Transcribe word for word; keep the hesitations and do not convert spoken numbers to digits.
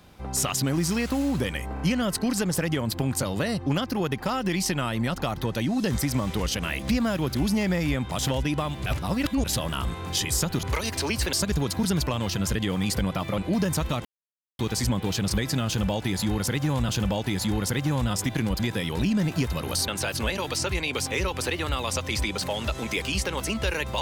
Sasmeli izlietu ūdeni. Ienāc kurzemes-reģions punkts el vē un atrodi, kādi risinājumi atkārtotai ūdens izmantošanai, piemēroti uzņēmējiem, pašvaldībām, personām. Šis satura projekts līdzfinansēts sagatavots Kurzemes plānošanas reģiona īstenotā projekta ūdens atkārtotas izmantošanas veicināšana Baltijas jūras reģionā, Baltijas jūras reģionā stiprinot vietējo līmeni ietvaros. Finansēts no Eiropas Savienības, Eiropas Reģionālās attīstības fonda un tiek īstenots Interreg